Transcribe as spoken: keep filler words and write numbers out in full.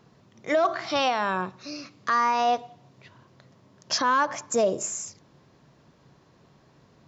Look here, I chalk this.